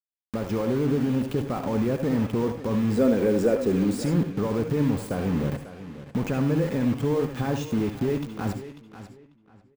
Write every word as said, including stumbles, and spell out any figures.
و جالبه بدونید که فعالیت امتور با میزان غلظت لوسین رابطه مستقیم داره. مکمل امتور هشت یک یک از